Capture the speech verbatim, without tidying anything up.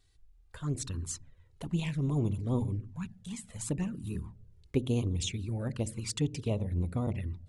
"Constance, that we have a moment alone. What is this about you?" began Mister York as they stood together in the garden.